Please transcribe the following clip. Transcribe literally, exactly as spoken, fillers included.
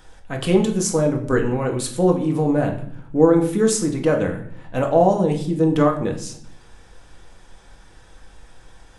I came to this land of Britain when it was full of evil men, warring fiercely together, and all in a heathen darkness.